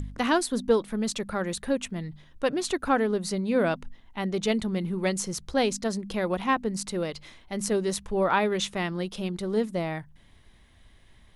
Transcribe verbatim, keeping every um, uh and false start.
The house was built for Mister Carter's coachman, but Mister Carter lives in Europe, and the gentleman who rents his place doesn't care what happens to it, and so this poor Irish family came to live there.